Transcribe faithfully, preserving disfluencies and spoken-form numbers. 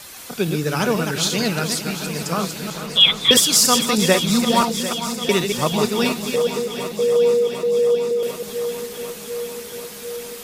me that I don't understand. I'm speaking in tongues. This is something that you want it publicly.